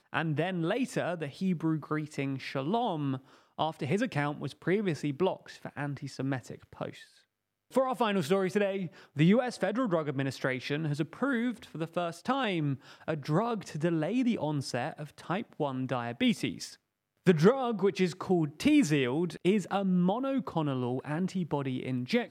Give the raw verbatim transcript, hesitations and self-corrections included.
and then later the Hebrew greeting shalom after his account was previously blocked for anti-Semitic posts. For our final story today, the U S Federal Drug Administration has approved for the first time a drug to delay the onset of type one diabetes. The drug, which is called Tzield, is a monoclonal antibody injection